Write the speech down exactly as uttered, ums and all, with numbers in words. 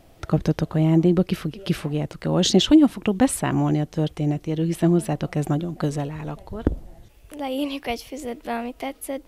kaptatok ajándékba, ki, fog, ki fogjátok olvasni, és hogyan fogtok beszámolni a történetéről, hiszen hozzátok ez nagyon közel áll akkor? Leírjuk egy füzetbe, ami tetszett,